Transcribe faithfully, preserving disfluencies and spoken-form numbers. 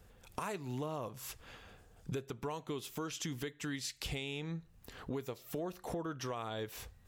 I love that the Broncos' first two victories came with a fourth quarter drive